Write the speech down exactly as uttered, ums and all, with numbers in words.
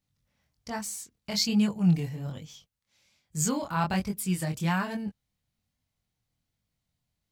Das erschien ihr ungehörig. So arbeitet sie seit Jahren